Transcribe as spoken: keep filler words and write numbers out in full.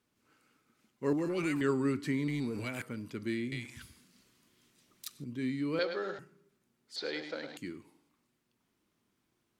or whatever your routine would happen to be, do you ever say thank you?